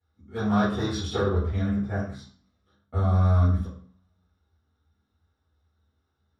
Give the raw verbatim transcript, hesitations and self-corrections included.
In my case, it started with panic attacks. Um,